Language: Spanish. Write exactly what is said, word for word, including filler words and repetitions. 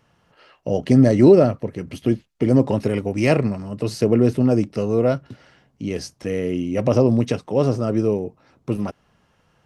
o quién me ayuda, porque pues, estoy peleando contra el gobierno, ¿no? Entonces se vuelve esto una dictadura y este, y ha pasado muchas cosas, ha habido pues